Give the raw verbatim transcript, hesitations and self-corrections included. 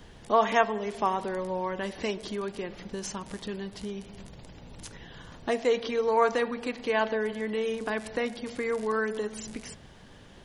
Oh, Heavenly Father, Lord, I thank you again for this opportunity. I thank you, Lord, that we could gather in your name. I thank you for your word that speaks